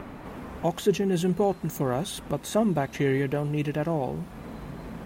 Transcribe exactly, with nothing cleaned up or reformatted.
Oxygen is important for us, but some bacteria don't need it at all.